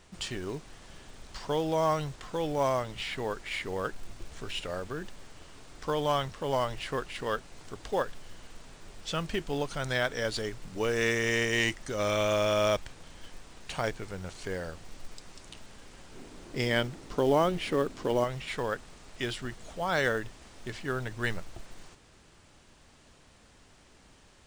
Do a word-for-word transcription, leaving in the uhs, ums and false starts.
two, prolong, prolong, short, short for starboard, prolong, prolong, short, short for port. Some people look on that as a wake up type of an affair. And prolong, short, prolong, short is required if you're in agreement.